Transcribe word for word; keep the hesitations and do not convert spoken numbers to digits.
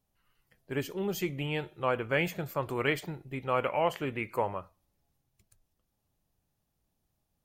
Der is ûndersyk dien nei de winsken fan toeristen dy't nei de Ofslútdyk komme.